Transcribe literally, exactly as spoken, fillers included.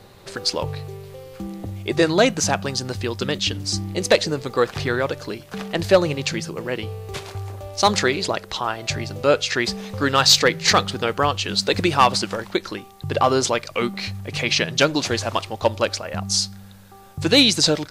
reference log. It then laid the saplings in the field dimensions, inspecting them for growth periodically, and felling any trees that were ready. Some trees, like pine trees and birch trees, grew nice straight trunks with no branches that could be harvested very quickly, but others like oak, acacia and jungle trees had much more complex layouts. For these, the turtle